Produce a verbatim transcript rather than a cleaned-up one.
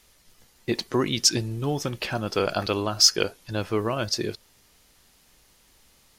It breeds in northern Canada and Alaska in a variety of